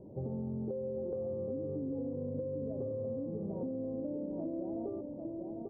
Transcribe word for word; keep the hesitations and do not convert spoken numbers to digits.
Intinya, tidak bertemu dengan saudara-saudara